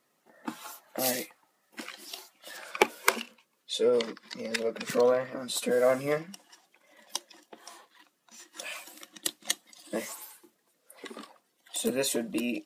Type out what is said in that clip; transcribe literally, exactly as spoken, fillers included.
Alright. So, here's the controller. I'm straight on here. So this would be